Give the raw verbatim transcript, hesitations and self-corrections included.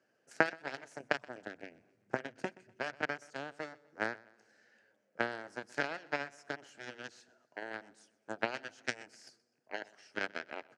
zweiten Bachuntergehen. Politik, wer Katastrophe, ja. Äh, sozial war es ganz schwierig und moralisch ging es auch schwer bergab.